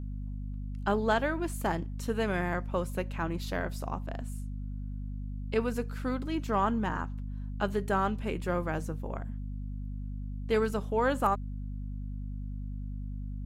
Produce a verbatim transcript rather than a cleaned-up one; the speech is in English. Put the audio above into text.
A letter was sent to the Mariposa County Sheriff's Office. It was a crudely drawn map of the Don Pedro Reservoir. There was a horizontal